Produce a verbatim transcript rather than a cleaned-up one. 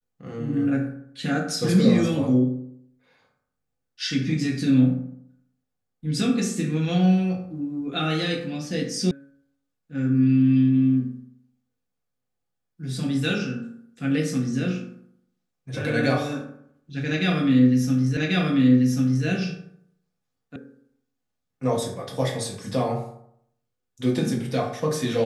La Hum, quatre, ça le se milieu passe en pas. gros. Je sais plus exactement. Il me semble que c'était le moment où Arya a commencé à être sauvée. Euh, le sans-visage, enfin l'aile sans-visage. Jaqen Euh, H'ghar. Jaqen H'ghar, ouais, mais les sans-visage. H'ghar, ouais, mais les sans-visage. Non, c'est pas trois, je pense que c'est plus tard, hein. De tête, c'est plus tard. Je crois que c'est genre